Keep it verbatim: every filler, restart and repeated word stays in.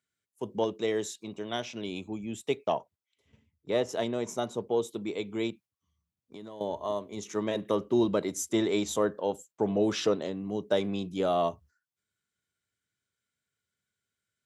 football players internationally who use TikTok. Yes, I know it's not supposed to be a great, you know, um, instrumental tool, but it's still a sort of promotion and multimedia